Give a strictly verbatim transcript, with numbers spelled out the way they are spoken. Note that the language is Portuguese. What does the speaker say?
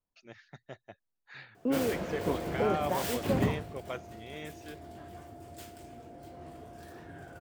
né? Tudo tem que ser com calma, com tempo, com paciência.